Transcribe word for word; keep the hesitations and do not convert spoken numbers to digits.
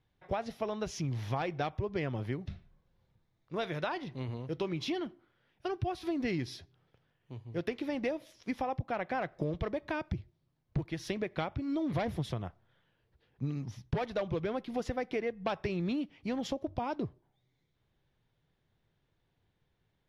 quase falando assim, vai dar problema, viu? Não é verdade? Uhum. Eu tô mentindo? Eu não posso vender isso. Uhum. Eu tenho que vender e falar pro cara, cara, compra backup. Porque sem backup não vai funcionar. Pode dar um problema que você vai querer bater em mim e eu não sou culpado.